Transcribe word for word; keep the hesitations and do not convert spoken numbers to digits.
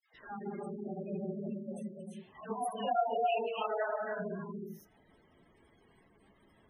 And also, our